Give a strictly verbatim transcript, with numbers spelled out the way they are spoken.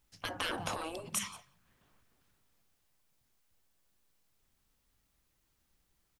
At that point,